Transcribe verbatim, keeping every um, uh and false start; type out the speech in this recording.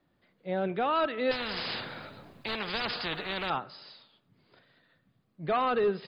And God is invested in us. God is